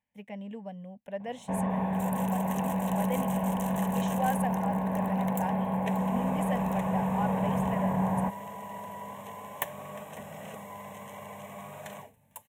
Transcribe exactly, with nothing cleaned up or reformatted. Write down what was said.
ತ್ರಿಕ ನಿಲುವನ್ನು ಪ್ರದರ್ಶಿಸಿದಂತೆ ಮತ್ತು ಬದಲಿಗೆ ವಿಶ್ವಾಸಘಾತುಕತನಕ್ಕಾಗಿ ನಿಂದಿಸಲ್ಪಟ್ಟ ಆ ಕ್ರೈಸ್ತರನ್ನು